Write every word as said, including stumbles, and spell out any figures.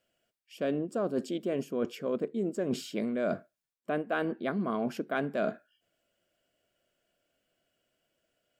神照着基甸所求的印证行了，单单羊毛是干的。